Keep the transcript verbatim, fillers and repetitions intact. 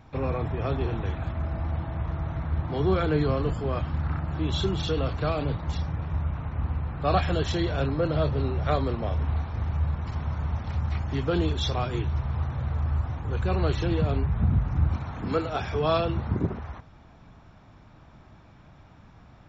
مرارا في هذه الليلة. موضوعنا أيها الأخوة في سلسلة كانت طرحنا شيئا منها في العام الماضي في بني إسرائيل، ذكرنا شيئا من أحوال